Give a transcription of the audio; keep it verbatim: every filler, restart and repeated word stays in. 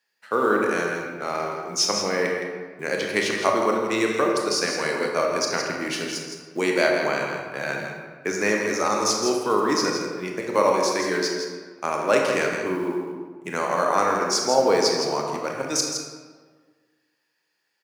heard, and uh, in some way, you know, education probably wouldn't be approached the same way without his contributions way back when. And his name is on the school for a reason. And you think about all these figures uh, like him who, you know, are honored in small ways in Milwaukee, but have this